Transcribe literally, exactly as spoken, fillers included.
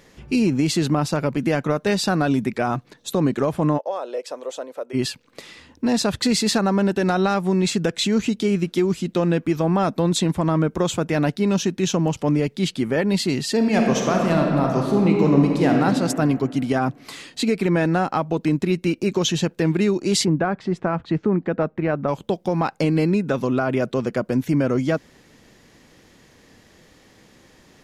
Οι ειδήσεις μας, αγαπητοί ακροατές, αναλυτικά. Στο μικρόφωνο ο Αλέξανδρος Ανιφαντής. Νέες αυξήσεις αναμένεται να λάβουν οι συνταξιούχοι και οι δικαιούχοι των επιδομάτων, σύμφωνα με πρόσφατη ανακοίνωση της Ομοσπονδιακής Κυβέρνησης, σε μια προσπάθεια να δοθούν οικονομική ανάσα στα νοικοκυριά. Συγκεκριμένα, από την Τρίτη είκοσι Σεπτεμβρίου, οι συντάξεις θα αυξηθούν κατά τριάντα οκτώ κόμμα ενενήντα δολάρια το δεκαπενθήμερο για